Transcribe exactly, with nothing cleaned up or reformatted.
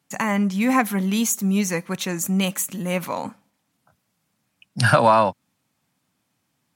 and you have released music which is next level. Oh, wow.